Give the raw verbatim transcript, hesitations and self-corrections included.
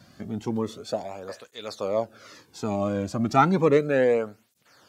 en to måls sejr eller, eller større. Så, så med tanke på den, øh,